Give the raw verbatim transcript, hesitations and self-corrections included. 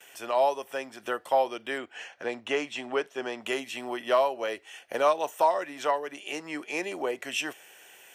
and all the things that they're called to do, and engaging with them, engaging with Yahweh. And all authority is already in you anyway, because you're